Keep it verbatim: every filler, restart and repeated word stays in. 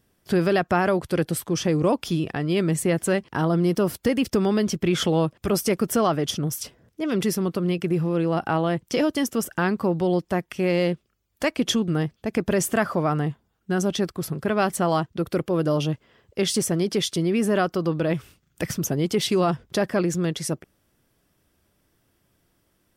Tu je veľa párov, ktoré to skúšajú roky a nie mesiace, ale mne to vtedy v tom momente prišlo proste ako celá večnosť. Neviem, či som o tom niekedy hovorila, ale tehotenstvo s Ankou bolo také, také čudné, také prestrachované. Na začiatku som krvácala, doktor povedal, že ešte sa netešte, nevyzerá to dobre. Tak som sa netešila. Čakali sme, či sa